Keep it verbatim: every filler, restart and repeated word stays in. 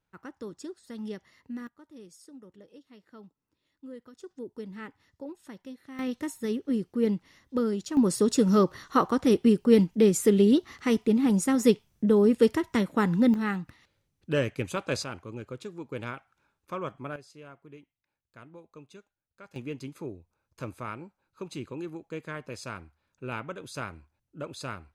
hoặc các tổ chức doanh nghiệp mà có thể xung đột lợi ích hay không. Người có chức vụ quyền hạn cũng phải kê khai các giấy ủy quyền, bởi trong một số trường hợp họ có thể ủy quyền để xử lý hay tiến hành giao dịch đối với các tài khoản ngân hàng. Để kiểm soát tài sản của người có chức vụ quyền hạn, pháp luật Malaysia quy định cán bộ công chức, các thành viên chính phủ, thẩm phán không chỉ có nghĩa vụ kê khai tài sản là bất động sản, động sản,